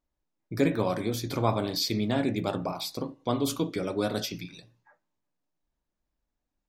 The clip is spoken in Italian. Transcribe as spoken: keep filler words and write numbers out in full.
Gregorio si trovava nel seminario di Barbastro quando scoppiò la guerra civile.